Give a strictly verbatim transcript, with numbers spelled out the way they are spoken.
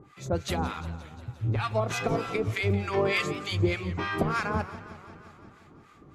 Săcea, llavors cal que fem no és diguem parat.